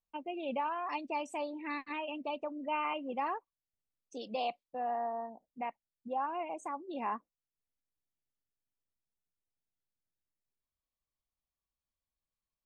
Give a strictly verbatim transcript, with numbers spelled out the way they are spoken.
À, cái gì đó anh trai say hi, anh trai trong gai gì đó, chị đẹp ờ, đạp gió để sống gì hả?